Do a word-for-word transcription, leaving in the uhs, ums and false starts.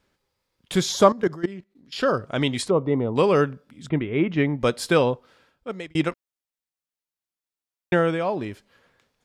to some degree, sure. I mean, you still have Damian Lillard. He's going to be aging, but still, maybe you don't. Or they all leave.